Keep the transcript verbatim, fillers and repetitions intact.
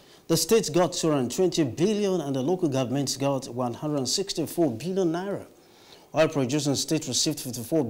The state got two hundred twenty billion and the local governments got one hundred sixty-four billion naira. Oil producing state received fifty-four